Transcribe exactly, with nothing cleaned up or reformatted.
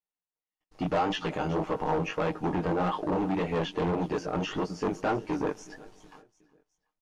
Die Bahnstrecke Hannover-Braunschweig wurde danach ohne Wiederherstellung des Anschlusses instand gesetzt.